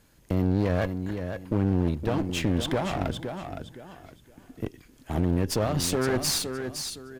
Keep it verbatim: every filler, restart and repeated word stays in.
And yet, and yet when we don't when choose we don't God, choose God, God it, I mean, it's us or it's, or it's